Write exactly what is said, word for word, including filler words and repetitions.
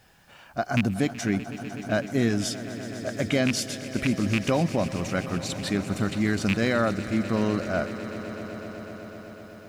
Uh, and the victory uh, is against the people who don't want those records to be sealed for thirty years, and they are the people uh,